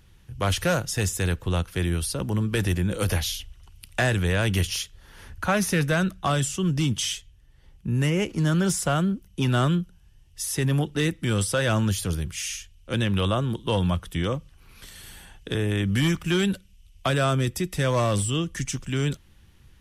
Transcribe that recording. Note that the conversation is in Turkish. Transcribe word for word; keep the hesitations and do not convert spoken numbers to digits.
başka seslere kulak veriyorsa bunun bedelini öder. Er veya geç. Kayseri'den Aysun Dinç. Neye inanırsan inan, seni mutlu etmiyorsa yanlıştır demiş. Önemli olan mutlu olmak diyor. Ee, büyüklüğün alameti tevazu, küçüklüğün